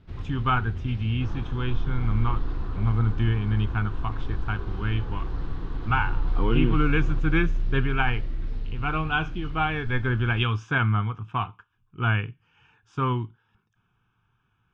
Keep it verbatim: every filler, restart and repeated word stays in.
to you about the T D E situation. I'm not I'm not gonna do it in any kind of fuck shit type of way, but man, oh, people who listen to this, they'd be like, if I don't ask you about it, they're gonna be like, yo, Sam, man, what the fuck? Like, so